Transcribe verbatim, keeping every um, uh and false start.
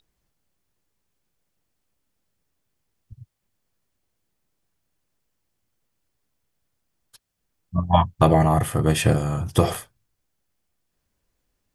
طبعا طبعا عارفه يا باشا، تحفه.